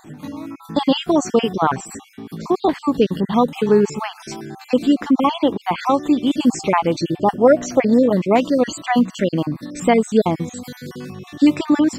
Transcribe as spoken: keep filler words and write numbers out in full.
Enables weight loss. Hula hooping can help you lose weight. If you combine it with a healthy eating strategy that works for you and regular strength training, says Jens, you can lose